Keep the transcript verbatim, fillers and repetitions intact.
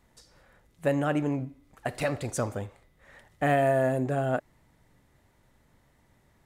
than not even attempting something. And uh,